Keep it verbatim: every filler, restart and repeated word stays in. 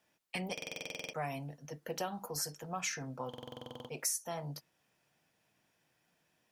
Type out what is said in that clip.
In the brain, the peduncles of the mushroom body extend.